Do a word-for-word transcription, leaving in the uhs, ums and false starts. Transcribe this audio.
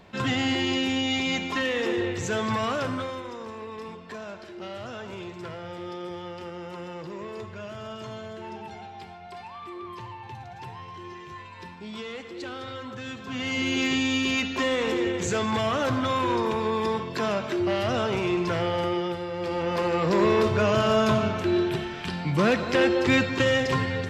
बीते ज़मानों का आईना होगा ये चांद, बीते ज़मानों का आईना होगा। भटकते